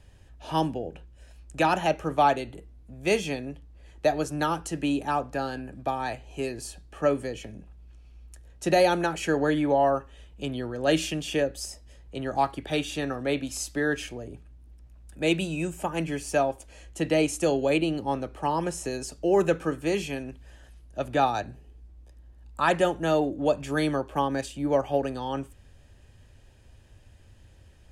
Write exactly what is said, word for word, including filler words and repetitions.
humbled. God had provided vision that was not to be outdone by his provision. Today, I'm not sure where you are in your relationships, in your occupation, or maybe spiritually. Maybe you find yourself today still waiting on the promises or the provision of God. I don't know what dream or promise you are holding on